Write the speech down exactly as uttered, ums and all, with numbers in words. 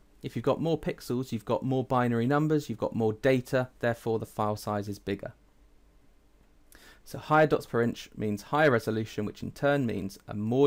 If you've got more pixels, you've got more binary numbers, you've got more data, therefore the file size is bigger. So higher dots per inch means higher resolution, which in turn means a more